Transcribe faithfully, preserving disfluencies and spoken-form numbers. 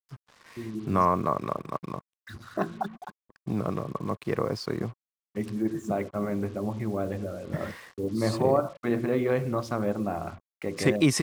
No, no, no, no, no. No, no, no, no quiero eso yo. Exactamente, estamos iguales, la verdad. Mejor, sí. Prefiero yo es no saber nada. Que sí, y, si,